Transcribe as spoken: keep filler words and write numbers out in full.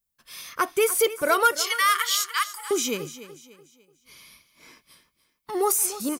A ty si promočená až na kůži. Musím